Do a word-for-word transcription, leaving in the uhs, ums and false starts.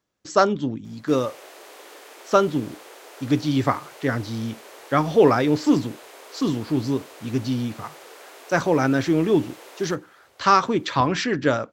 三组一个三组一个记忆法这样记忆，然后后来用四组四组数字一个记忆法，再后来呢是用六组，就是他会尝试着